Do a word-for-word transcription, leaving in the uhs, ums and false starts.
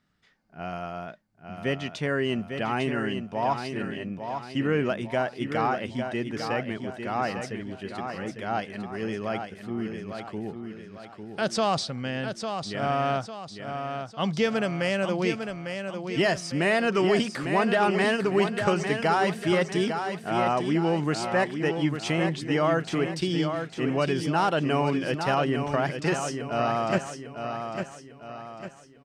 uh, uh, vegetarian, uh, diner in Boston, diner in Boston. He really like he got he got he did the segment with Guy and said he was just a great guy and really liked the food. It was cool. That's awesome, man. That's awesome. That's awesome. I'm giving him man of the week. Giving him man of the week. Yes, man of the week. One down man of the week goes to Guy Fieri. Uh, we will respect that you've changed the R to a T in what is not a known Italian practice.